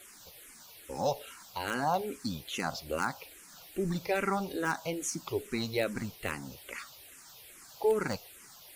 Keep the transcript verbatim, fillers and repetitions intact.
Anne y Charles Black publicaron la Enciclopedia Británica. Correcto.